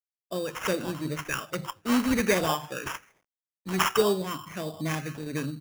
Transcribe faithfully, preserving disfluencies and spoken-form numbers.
oh, it's so easy to sell. It's easy to get offers. You still want help navigating